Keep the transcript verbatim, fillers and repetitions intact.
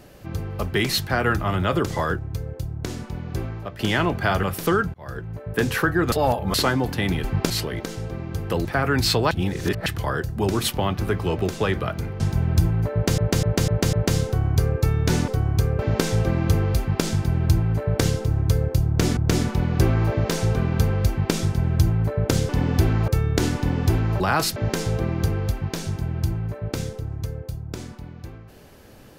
a bass pattern on another part, a piano pattern on a third part, then trigger the claw simultaneously. The pattern selecting each part will respond to the global play button. Last